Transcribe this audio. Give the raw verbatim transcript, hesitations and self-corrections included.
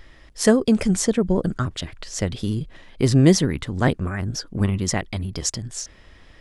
"So inconsiderable an object," said he, "is misery to light minds when it is at any distance."